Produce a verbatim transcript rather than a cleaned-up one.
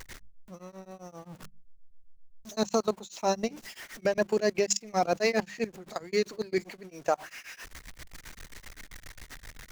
अ, ऐसा तो कुछ था नहीं, मैंने पूरा गेस ही मारा था या फिर बताओ ये तो कुछ लिंक भी नहीं था।